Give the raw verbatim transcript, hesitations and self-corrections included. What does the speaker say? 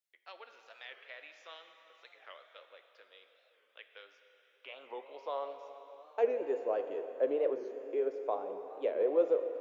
Oh, what is this, a Mad Caddy song? That's like how it felt like to me. Like those gang vocal songs. I didn't dislike it. I mean, it was it was fine. Yeah, it wasn't